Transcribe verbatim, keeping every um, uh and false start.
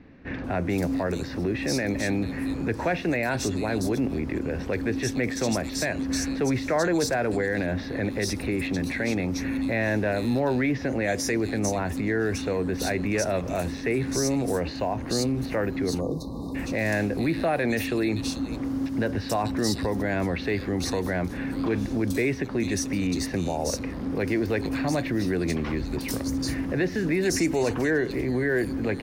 uh, being a part of the solution. And, and the question they asked was, why wouldn't we do this? Like, this just makes so much sense. So we started with that awareness and education and training. And uh, more recently, I'd say within the last year or so, this idea of a safe room or a soft room started to emerge. And we thought initially that the soft room program or safe room program would, would basically just be symbolic. Like, it was like, how much are we really going to use this room? And this is, these are people like, we're, we're like,